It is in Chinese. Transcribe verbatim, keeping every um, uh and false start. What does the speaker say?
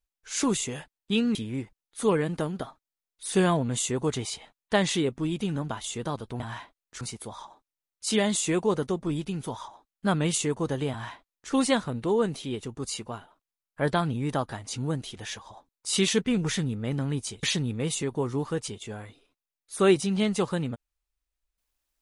数学、英语、体育、做人等等。虽然我们学过这些，但是也不一定能把学到的东爱东西做好。既然学过的都不一定做好，那没学过的恋爱出现很多问题也就不奇怪了。而当你遇到感情问题的时候，其实并不是你没能力解决，是你没学过如何解决而已。所以今天就和你们